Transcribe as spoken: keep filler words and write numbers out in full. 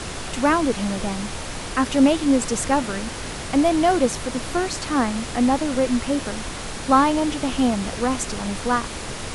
drowned him again, after making his discovery, and then noticed for the first time another written paper lying under the hand that rested on his lap.